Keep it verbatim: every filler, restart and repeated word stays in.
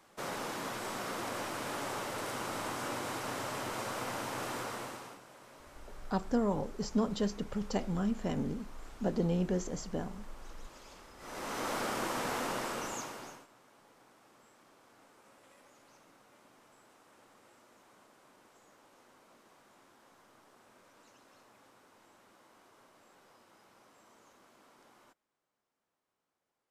After all, it's not just to protect my family, but the neighbours as well.